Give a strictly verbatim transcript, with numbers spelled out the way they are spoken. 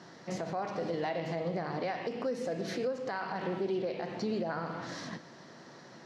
forte dell'area sanitaria e questa difficoltà a reperire attività